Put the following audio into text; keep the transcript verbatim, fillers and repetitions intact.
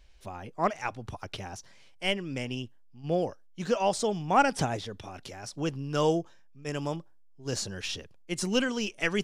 on Apple Podcasts, and many more. You could also monetize your podcast with no minimum listenership. It's literally everything